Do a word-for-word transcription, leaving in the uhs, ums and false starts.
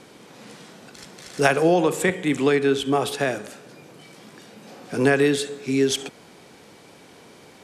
that all effective leaders must have, and that is he is